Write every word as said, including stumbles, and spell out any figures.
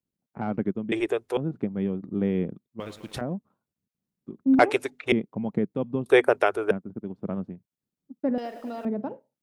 al reggaetón viejito entonces, que medio le lo has escuchado. ¿A Ujú. qué te, qué, como que top dos de cantantes de antes que te gustaran así? ¿Pero de, como de reggaetón?